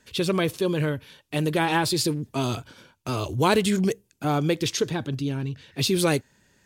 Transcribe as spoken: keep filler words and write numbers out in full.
She had somebody filming her, and the guy asked, he said, uh, uh, why did you uh, make this trip happen, Deani? And she was like,